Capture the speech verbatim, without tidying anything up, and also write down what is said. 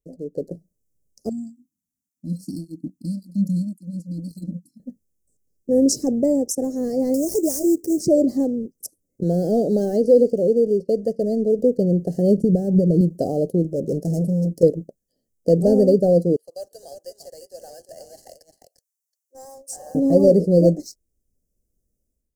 وكده. اه. نفس ايه ايه انت لازم. انا مش حباها بصراحة، يعني الواحد يعيط وشايل هم. ما اه ما عايزه اقول لك العيد اللي فات ده كمان برضو كان امتحاناتي بعد العيد على طول، برضو امتحاناتي من الترم كانت بعد اه العيد على طول، فبرضو ما قضيتش العيد ولا عملت اي حاجه. لا، مش حاجه رخمه جدا.